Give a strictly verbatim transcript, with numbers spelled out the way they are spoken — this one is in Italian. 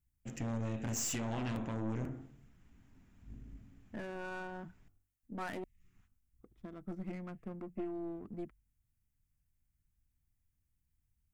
Ultima depressione o paura? Uh, ma è... cioè la cosa che mi mette un po' più di